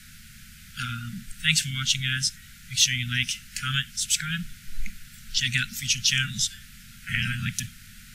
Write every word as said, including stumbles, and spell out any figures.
Um, thanks for watching, guys. Make sure you like, comment, subscribe. Check out the featured channels. And I'd like to